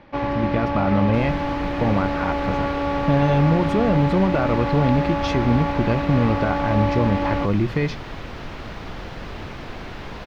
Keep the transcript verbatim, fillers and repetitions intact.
دیگه از برنامه با من حرف بزن. موضوع امروز ما در رابطه با اینه که چگونه کودکمون رو در انجام تکالیفش